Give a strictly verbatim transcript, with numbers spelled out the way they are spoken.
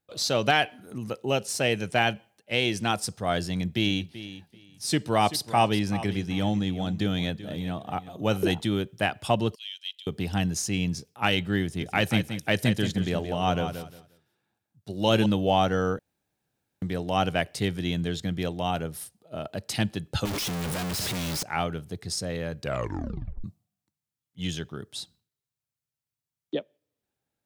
So that, let's say that that A is not surprising, and B, B, B Super Ops Super probably Ops isn't going to be the only one doing it. You know, uh, whether they do it that publicly or they do it behind the scenes, I agree with you. I think I think, I think there's going to be a lot of blood in the water. Going to be a lot of activity, and there's going to be a lot of uh, attempted poaching of M S Ps out of the Kaseya user groups.